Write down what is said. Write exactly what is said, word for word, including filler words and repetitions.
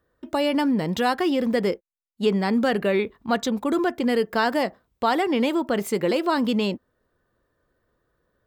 பயணம் நன்றாக இருந்தது. என் நண்பர்கள் மற்றும் குடும்பத்தினருக்காக பல நினைவு பரிசுகளை வாங்கினேன்.